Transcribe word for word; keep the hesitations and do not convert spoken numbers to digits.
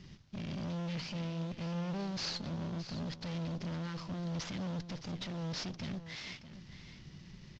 eh, si en bus o cuando está en el trabajo, donde sea, me gusta estar mucho la música.